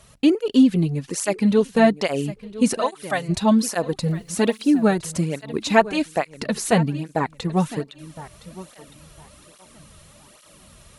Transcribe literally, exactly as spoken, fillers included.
In the evening of the second or third day, his old friend Tom Surbiton said a few words to him which had the effect of sending him back to Rofford.